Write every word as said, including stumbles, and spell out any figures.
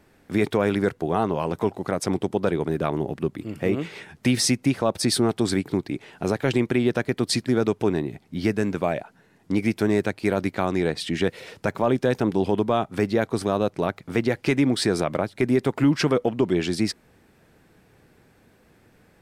Vie to aj Liverpool, áno, ale koľkokrát sa mu to podarilo v nedávnom období. Mm-hmm. Hej. Tí, tí chlapci sú na to zvyknutí. A za každým príde takéto citlivé doplnenie. Jeden, dvaja. Nikdy to nie je taký radikálny rez. Čiže tá kvalita je tam dlhodobá, vedia, ako zvládať tlak, vedia, kedy musia zabrať, kedy je to kľúčové obdobie, že získajú